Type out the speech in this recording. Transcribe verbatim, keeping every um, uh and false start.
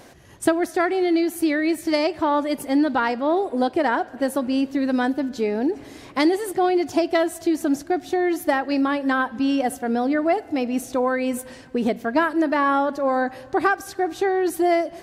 So we're starting a new series today called It's in the Bible, Look It Up. This will be through the month of June. And this is going to take us to some scriptures that we might not be as familiar with, maybe stories we had forgotten about, or perhaps scriptures that